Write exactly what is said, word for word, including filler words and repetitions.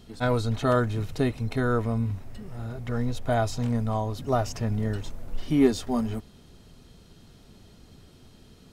I was in charge of taking care of him uh, during his passing and all his last ten years. He is one who